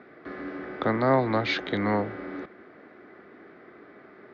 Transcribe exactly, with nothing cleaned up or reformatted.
канал наше кино